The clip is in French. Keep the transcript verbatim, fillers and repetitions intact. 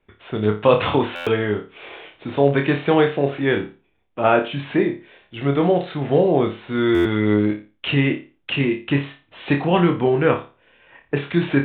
Ce n'est pas trop sérieux. Ce sont des questions essentielles. Ah, tu sais, je me demande souvent euh, ce... qu'est- qu'est- qu'est- c'est quoi le bonheur? Est-ce que c'est